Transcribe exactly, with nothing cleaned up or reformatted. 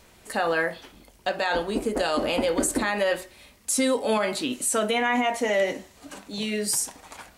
color about a week ago, and it was kind of too orangey. So then I had to use